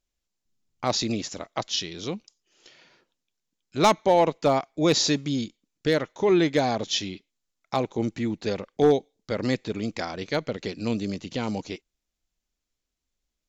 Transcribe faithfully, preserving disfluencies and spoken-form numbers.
a sinistra acceso, la porta U S B per collegarci al computer o per metterlo in carica, perché non dimentichiamo che